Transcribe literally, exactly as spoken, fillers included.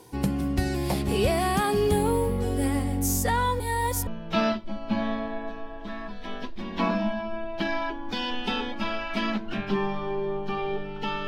Yeah, I know that summer's